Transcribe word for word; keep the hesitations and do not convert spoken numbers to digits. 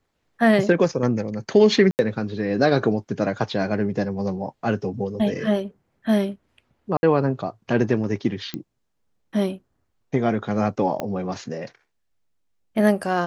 はい。それこそなんだろうな、投資みたいな感じで長く持ってたら価値上がるみたいなものもあると思うのはい。で、はい。はい。まあ、あれはなんか誰でもできるし、はい。手軽かなとは思いますね。え、なんか、